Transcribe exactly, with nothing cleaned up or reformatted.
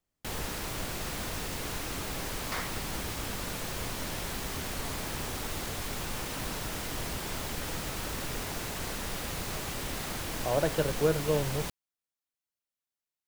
Ahora que recuerdo, no